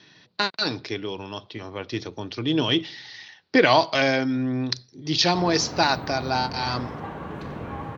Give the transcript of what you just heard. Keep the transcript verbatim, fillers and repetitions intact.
anche loro un'ottima partita contro di noi, però ehm, diciamo è stata la